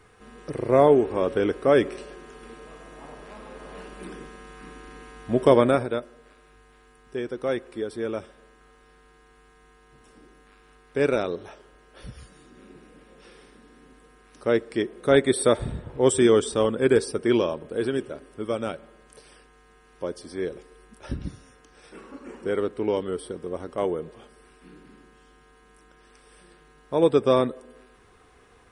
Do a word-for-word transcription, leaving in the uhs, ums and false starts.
Rauhaa teille kaikille. Mukava nähdä teitä kaikkia siellä perällä. Kaikki, kaikissa osioissa on edessä tilaa, mutta ei se mitään. Hyvä näin. Paitsi siellä. Tervetuloa myös sieltä vähän kauempaa. Aloitetaan